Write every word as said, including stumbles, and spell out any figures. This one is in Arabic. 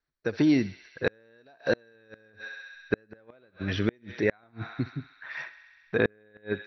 سفيد. آه لا، آه ده, ده ولد مش بنت يا عم. آه